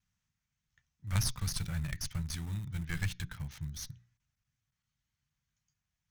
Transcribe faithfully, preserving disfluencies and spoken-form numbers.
Was kostet eine Expansion, wenn wir Rechte kaufen müssen?